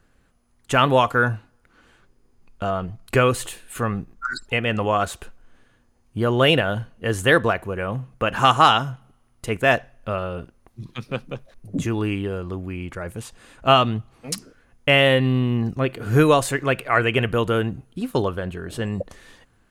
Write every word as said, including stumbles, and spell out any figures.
John Walker, um, Ghost from Ant-Man and the Wasp, Yelena as their Black Widow, but haha, take that, uh, Julie uh, Louis-Dreyfus. Um, and like, who else? Are, like, are they going to build an evil Avengers? And